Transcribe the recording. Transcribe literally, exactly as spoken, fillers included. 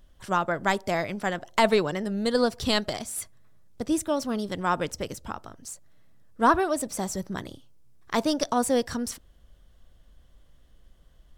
Robert right there in front of everyone in the middle of campus. But these girls weren't even Robert's biggest problems. Robert was obsessed with money. I think also it comes